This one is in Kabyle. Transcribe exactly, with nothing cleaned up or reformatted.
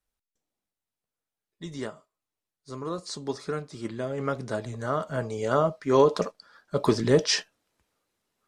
Lidya, tzemreḍ ad tesseweḍ kra n tgella i Magdalena, Ania, Piotr akked Letch?